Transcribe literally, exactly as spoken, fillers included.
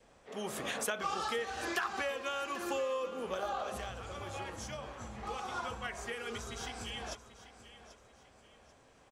Puff, sabe por quê? Tá pegando fogo! Valeu, rapaziada, tamo junto. Show! Tô aqui com meu parceiro, M C Chiquinho.